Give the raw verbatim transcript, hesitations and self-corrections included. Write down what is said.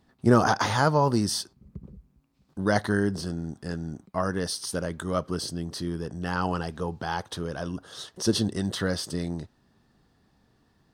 you know, I, I have all these records and, and artists that I grew up listening to that now when I go back to it, I, it's such an interesting